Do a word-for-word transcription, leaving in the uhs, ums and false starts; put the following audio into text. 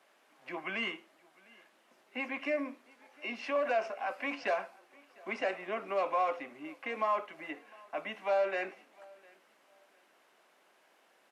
Jubilee, he became, he showed us a picture which I did not know about him. He came out to be a bit violent,